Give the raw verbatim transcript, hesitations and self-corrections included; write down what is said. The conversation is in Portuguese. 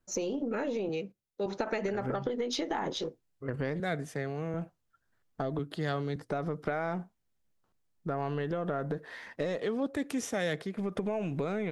Sim, imagine. O povo tá perdendo a própria identidade. É verdade, isso aí é uma, algo que realmente tava pra dar uma melhorada. É, eu vou ter que sair aqui, que eu vou tomar um banho.